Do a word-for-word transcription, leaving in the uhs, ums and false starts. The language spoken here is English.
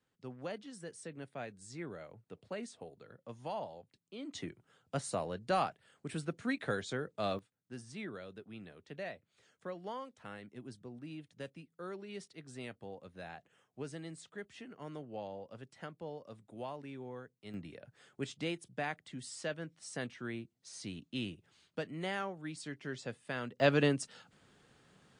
The wedges that signified zero, the placeholder, evolved into a solid dot, which was the precursor of the zero that we know today. For a long time, it was believed that the earliest example of that was an inscription on the wall of a temple of Gwalior, India, which dates back to seventh century C E. But now researchers have found evidence